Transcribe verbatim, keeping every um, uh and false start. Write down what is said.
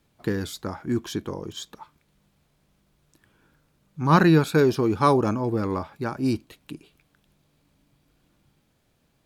Jakeesta yksitoista. Maria seisoi haudan ovella ja itki.